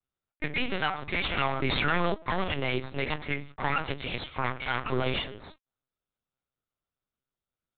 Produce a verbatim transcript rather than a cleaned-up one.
Repeated application of this rule eliminates negative quantities from calculations.